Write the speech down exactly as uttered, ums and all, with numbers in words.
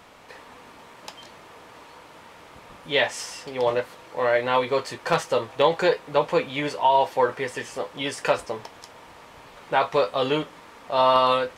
Yes, you want to. All right, now we go to custom. Don't put don't put use all for the P S six. Use custom. Now put alert uh